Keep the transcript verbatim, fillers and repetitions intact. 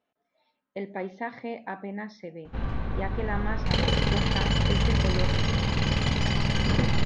El paisaje apenas se ve, ya que la masa viscosa es de color gris.